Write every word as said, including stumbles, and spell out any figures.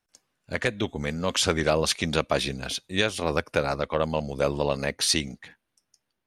Aquest document no excedirà les quinze pàgines i es redactarà d'acord amb el model de l'annex cinc.